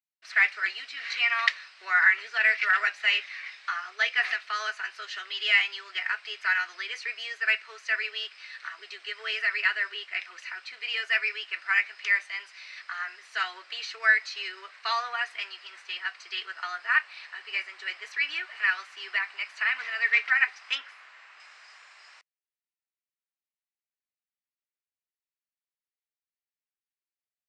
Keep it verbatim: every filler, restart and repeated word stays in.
Subscribe to our YouTube channel or our newsletter through our website. Uh, like us and follow us on social media, and you will get updates on all the latest reviews that I post every week. Uh, we do giveaways every other week. I post how-to videos every week and product comparisons. Um, so be sure to follow us, and you can stay up to date with all of that. I hope you guys enjoyed this review, and I will see you back next time with another great product. Thanks!